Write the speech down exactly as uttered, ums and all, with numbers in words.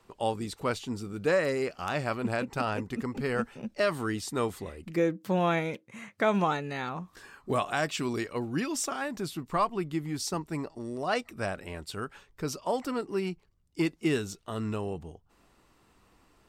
all these questions of the day, I haven't had time to compare every snowflake. Good point. Come on now. Well, actually, a real scientist would probably give you something like that answer, because ultimately, it is unknowable.